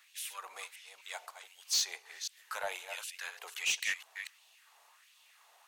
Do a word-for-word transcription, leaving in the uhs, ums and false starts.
formy, jak pomoci krajině v této těžké